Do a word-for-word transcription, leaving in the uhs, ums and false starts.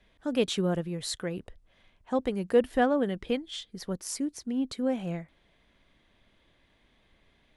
I'll get you out of your scrape. Helping a good fellow in a pinch is what suits me to a hair."